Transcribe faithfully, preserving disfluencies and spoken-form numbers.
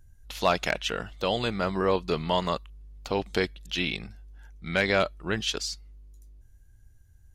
flycatcher, the only member of the monotopic gene, Megarynchus.